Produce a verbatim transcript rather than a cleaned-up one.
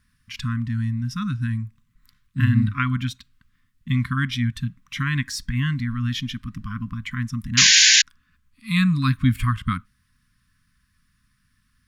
time doing this other thing. Mm-hmm. And I would just encourage you to try and expand your relationship with the Bible by trying something else. And like we've talked about